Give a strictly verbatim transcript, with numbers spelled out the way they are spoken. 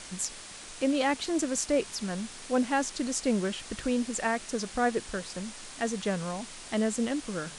In the actions of a statesman, one has to distinguish between his acts as a private person, as a general, and as an emperor.